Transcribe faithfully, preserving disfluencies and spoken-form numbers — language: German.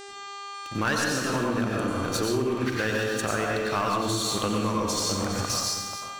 Die meisten davon werden nach Person, Geschlecht, Zeit, Kasus oder Numerus angepasst.